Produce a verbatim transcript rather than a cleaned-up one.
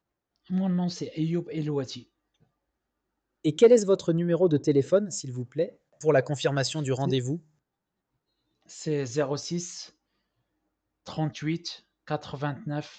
Mon nom, c'est Ayoub Elouati. Et quel est votre numéro de téléphone, s'il vous plaît, pour la confirmation du rendez-vous? C'est zéro six trente-huit quatre-vingt-neuf